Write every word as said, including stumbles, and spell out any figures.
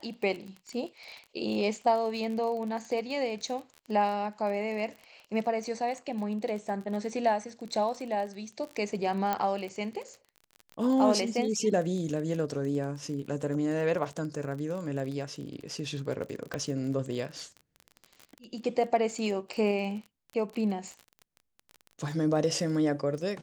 y peli, ¿sí? Y he estado viendo una serie, de hecho, la acabé de ver y me pareció, ¿sabes qué? Muy interesante. No sé si la has escuchado o si la has visto, que se llama Adolescentes. Oh, sí, sí, sí, Adolescencia. la vi, la vi el otro día, sí, la terminé de ver bastante rápido, me la vi así, sí, sí, súper rápido, casi en dos días. ¿Y, y qué te ha parecido? ¿Qué, qué opinas? Pues me parece muy acorde,